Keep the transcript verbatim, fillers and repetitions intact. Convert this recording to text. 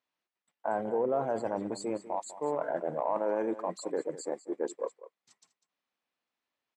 Angola has an embassy in Moscow and an honorary consulate in Saint Petersburg.